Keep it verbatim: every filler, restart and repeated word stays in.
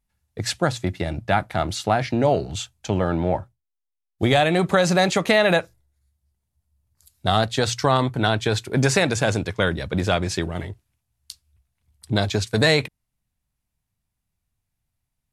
expressvpn.com slash Knowles to learn more. We got a new presidential candidate. Not just Trump, not just... DeSantis hasn't declared yet, but he's obviously running. Not just Vivek.